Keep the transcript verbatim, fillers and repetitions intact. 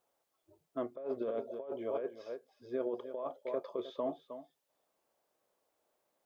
Impasse de la Croix du Retz, zéro trois, quatre cents